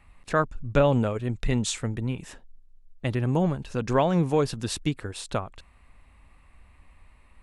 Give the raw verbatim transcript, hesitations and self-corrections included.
Sharp bell note impinged from beneath, and in a moment the drawling voice of the speaker stopped.